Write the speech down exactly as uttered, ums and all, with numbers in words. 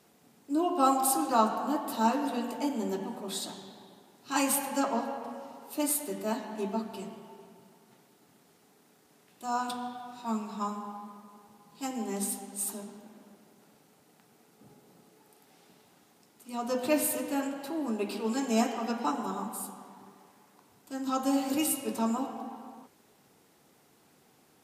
Nå bandt soldatene tau rundt endene på korset, heiste det opp, festet det i bakken. Der hang han, hennes sønn. De hadde presset en tornekrone ned over panna hans. Den hadde rispet ham opp.